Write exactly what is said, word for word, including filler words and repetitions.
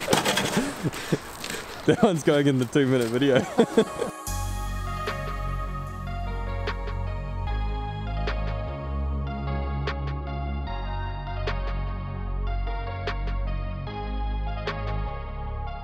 That one's going in the two minute video.